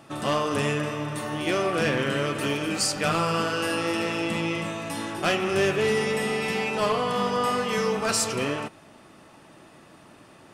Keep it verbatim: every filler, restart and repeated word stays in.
all in your air blue sky. I'm living on your west wind.